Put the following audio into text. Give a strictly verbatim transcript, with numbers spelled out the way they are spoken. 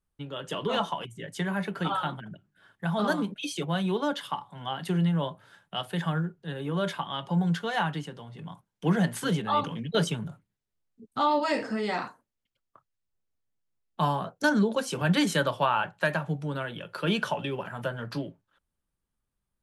那个角度要好一些，其实还是可以看看的。然后，那你嗯你喜欢游乐场啊，就是那种呃非常呃游乐场啊、碰碰车呀这些东西吗？不是很刺激的那种哦娱乐性的。哦，我也可以啊。啊，那如果喜欢这些的话，在大瀑布那儿也可以考虑晚上在那儿住。